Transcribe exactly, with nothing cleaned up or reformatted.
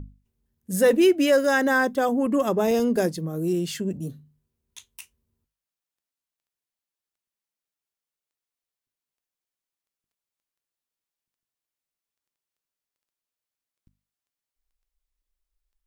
Zabibiyar rana ta hudo a bayan gajimare shuɗi.